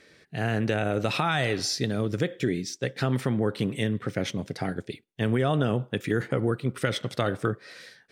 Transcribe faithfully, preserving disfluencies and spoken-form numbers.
and uh, the highs, you know, the victories that come from working in professional photography. And we all know, if you're a working professional photographer,